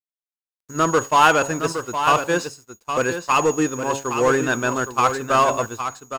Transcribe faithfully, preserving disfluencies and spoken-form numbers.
Number five, I think this is the toughest, but it's probably the most rewarding that Mendler talks about of his